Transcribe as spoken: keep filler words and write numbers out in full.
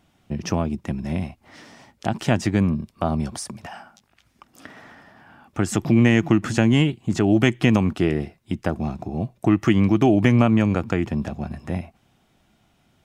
좋아하기 때문에 딱히 아직은 마음이 없습니다. 벌써 국내의 골프장이 이제 오백 개 넘게 있다고 하고 골프 인구도 오백만 명 가까이 된다고 하는데